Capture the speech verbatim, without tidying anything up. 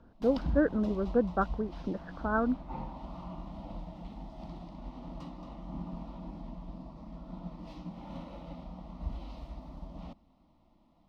Those certainly were good buckwheats, Miss Cloud.